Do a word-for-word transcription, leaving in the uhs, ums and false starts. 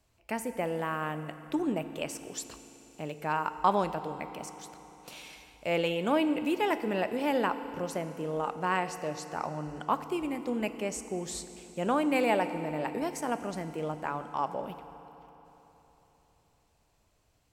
Käsitellään tunnekeskusta, eli avointa tunnekeskusta. Eli noin viidelläkymmenelläyhdellä prosentilla väestöstä on aktiivinen tunnekeskus ja noin neljälläkymmenelläyhdeksällä prosentilla tämä on avoin.